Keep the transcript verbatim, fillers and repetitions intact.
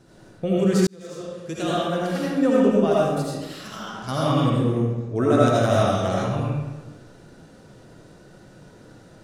공부를 시켜서 그 다음에 한 명도 빠짐없이 다 다음 명으로 올라가다라고